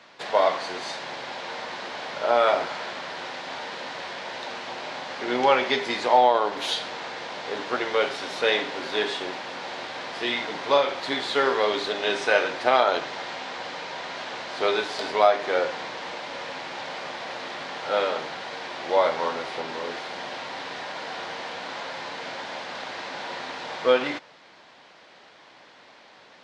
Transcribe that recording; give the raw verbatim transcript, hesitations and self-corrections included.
boxes. Uh, we want to get these arms in pretty much the same position. So you can plug two servos in this at a time. So this is like a uh, Y harness almost. But you